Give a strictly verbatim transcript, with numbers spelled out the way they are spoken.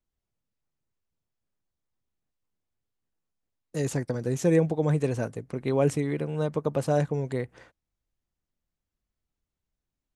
Exactamente, ahí sería un poco más interesante, porque igual si vivir en una época pasada es como que